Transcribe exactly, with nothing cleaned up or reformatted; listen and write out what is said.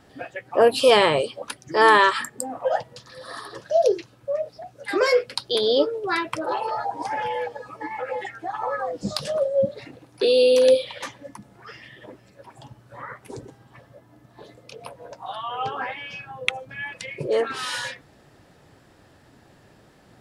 Okay. Ah. Come on. E. E. Yep.